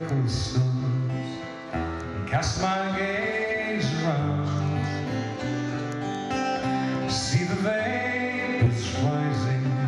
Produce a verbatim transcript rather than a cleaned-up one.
And cast my gaze around, see the vapors rising.